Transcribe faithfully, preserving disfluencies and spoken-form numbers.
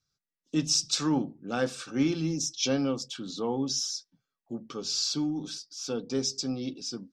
It's true, life really is generous to those who pursue their destiny